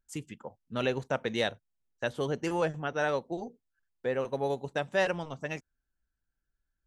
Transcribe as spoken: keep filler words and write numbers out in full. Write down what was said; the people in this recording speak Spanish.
pacífico, no le gusta pelear. O sea, su objetivo es matar a Goku, pero como Goku está enfermo, no está en el